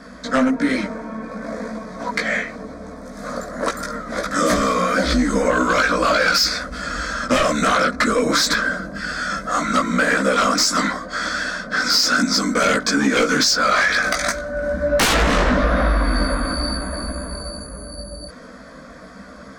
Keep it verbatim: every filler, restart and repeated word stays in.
It's gonna be okay. Uh, you are right, Elias. I'm not a ghost. I'm the man that hunts them and sends them back to the other side.